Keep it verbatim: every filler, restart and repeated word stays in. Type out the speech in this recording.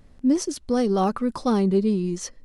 Missus Blaylock reclined at ease.